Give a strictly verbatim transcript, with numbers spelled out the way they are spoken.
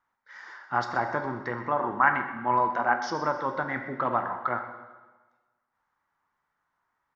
Es tracta d'un temple romànic, molt alterat sobretot en època barroca.